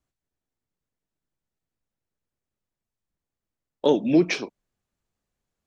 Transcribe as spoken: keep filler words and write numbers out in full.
Oh, mucho.